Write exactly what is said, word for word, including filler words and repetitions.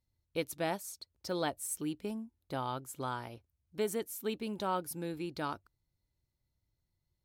It's best to let sleeping dogs lie. Visit sleeping dogs movie dot com.